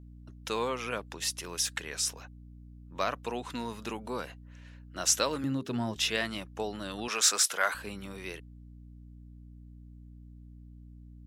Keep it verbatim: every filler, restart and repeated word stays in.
тоже опустилась в кресло. Барб рухнула в другое. Настала минута молчания, полная ужаса, страха и неуверенности.